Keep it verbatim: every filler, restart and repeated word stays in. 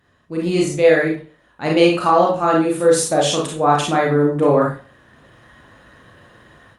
When he is buried, I may call upon you for a special to watch my room door.